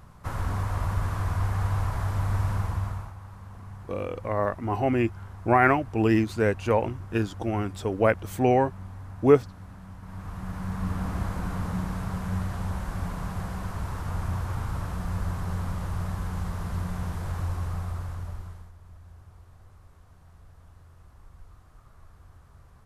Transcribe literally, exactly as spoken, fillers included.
Uh, our, my homie Rhino believes that Jolton is going to wipe the floor with